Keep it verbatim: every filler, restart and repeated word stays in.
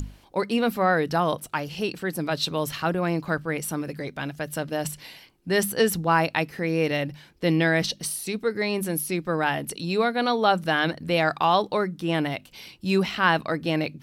Or even for our adults, I hate fruits and vegetables. How do I incorporate some of the great benefits of this? This is why I created the Nourish Super Greens and Super Reds. You are going to love them. They are all organic. You have organic